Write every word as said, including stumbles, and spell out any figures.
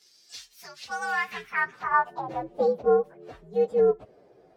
So follow us on SoundCloud and on Facebook, YouTube,